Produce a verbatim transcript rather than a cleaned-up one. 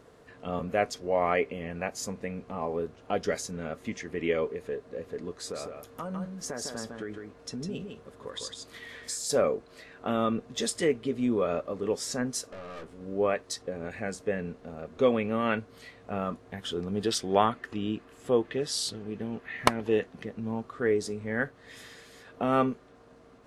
Um, that's why, and that's something I'll address in a future video if it if it looks uh, unsatisfactory to me, of course. So, um, just to give you a, a little sense of what uh, has been uh, going on, um, actually, let me just lock the focus so we don't have it getting all crazy here. Um,